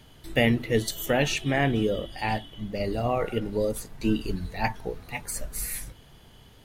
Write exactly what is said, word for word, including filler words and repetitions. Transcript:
He spent his freshman year at Baylor University in Waco, Texas.